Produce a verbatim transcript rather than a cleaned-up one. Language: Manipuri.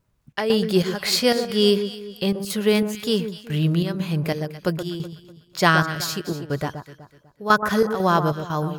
ꯑꯩꯒꯤ ꯍꯛꯁꯦꯜꯒꯤ ꯏꯟꯁꯨꯔꯦꯟꯁꯀꯤ ꯄ꯭ꯔꯤꯃꯤꯌꯝ ꯍꯦꯟꯒꯠꯂꯛꯄꯒꯤ ꯆꯥꯡ ꯑꯁꯤ ꯎꯕꯗ ꯋꯥꯈꯜ ꯑꯋꯥꯕ ꯐꯥꯎꯏ꯫